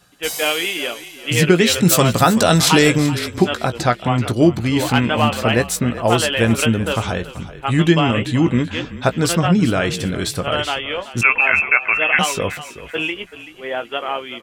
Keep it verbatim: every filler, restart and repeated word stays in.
Sie berichten von Brandanschlägen, Spuckattacken, Drohbriefen und verletzten, ausgrenzendem Verhalten. Jüdinnen und Juden hatten es noch nie leicht in Österreich.